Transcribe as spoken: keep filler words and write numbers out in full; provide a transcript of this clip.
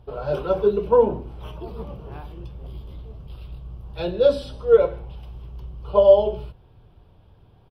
But I have nothing to prove. And this script called